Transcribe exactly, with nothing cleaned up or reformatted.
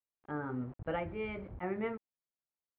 Um, but I did, I remember